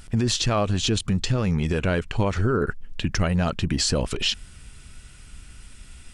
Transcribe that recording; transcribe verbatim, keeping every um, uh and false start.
And this child has just been telling me that I've taught her to try not to be selfish.